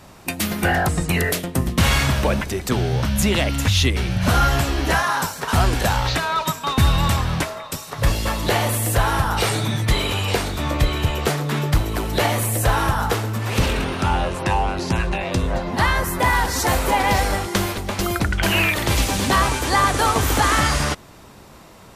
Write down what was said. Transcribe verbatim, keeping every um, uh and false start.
Mercier. Bonne détour, direct chez Honda. Honda. Laisse ça. Laisse ça. Mazda Châtel. Mazda Dauphin.